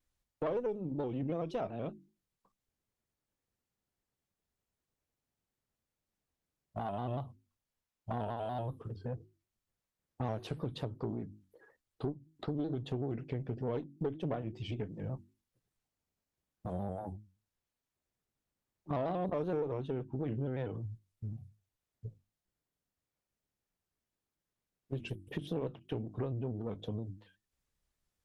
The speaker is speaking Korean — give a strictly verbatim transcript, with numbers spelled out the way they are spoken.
과일은 뭐 유명하지 않아요? 아, 아, 그러세요? 아, 적극 참, 그, 독, 독일은 저거 이렇게 하니까 좋아, 맥주 많이 드시겠네요. 어, 아, 맞아요, 맞아요. 그거 유명해요. 음. 그렇죠. 핍스 같은 좀 그런 종류가 저는